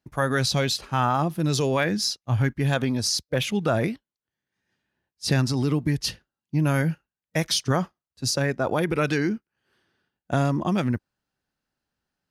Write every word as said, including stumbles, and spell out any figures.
Progress host Harv, and as always, I hope you're having a special day. Sounds a little bit, you know, extra to say it that way, but I do. Um, I'm having a